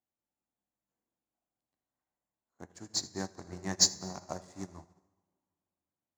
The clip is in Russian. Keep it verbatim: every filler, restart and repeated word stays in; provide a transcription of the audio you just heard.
хочу тебя поменять на афину